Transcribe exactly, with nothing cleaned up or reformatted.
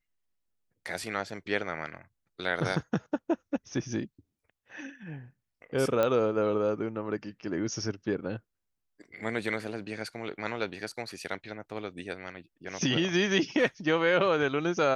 casi no hacen pierna, mano. La verdad. Sí, sí. Es Es- raro, la verdad, de un hombre que, que le gusta hacer pierna. Bueno, yo no sé las viejas como, le- mano, las viejas como si hicieran pierna todos los días, mano. Yo, yo no Sí, puedo. sí, sí. Yo veo de lunes a,